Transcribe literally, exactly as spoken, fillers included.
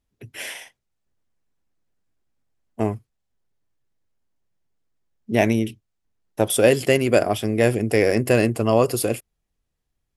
اه يعني. طب سؤال تاني بقى، عشان جاي انت انت انت نورت سؤال.